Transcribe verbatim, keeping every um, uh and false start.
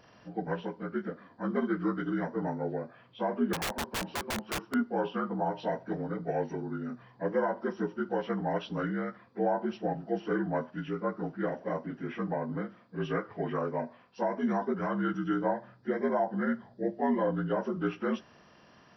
उनको भर सकते हैं, ठीक है। अंडर ग्रेजुएट डिग्री यहाँ पे मांगा हुआ है। साथ ही यहाँ पर कम से कम फिफ्टी परसेंट मार्क्स आपके होने बहुत जरूरी हैं। अगर आपके फिफ्टी परसेंट मार्क्स नहीं है तो आप इस फॉर्म को फिल मत कीजिएगा, क्योंकि आपका एप्लीकेशन बाद में रिजेक्ट हो जाएगा। साथ ही यहाँ पे ध्यान ये दीजिएगा कि अगर आपने ओपन लर्निंग या फिर डिस्टेंस